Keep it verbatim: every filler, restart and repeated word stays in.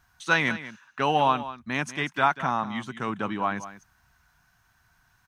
saying, go on manscaped dot com, use the code W I N C.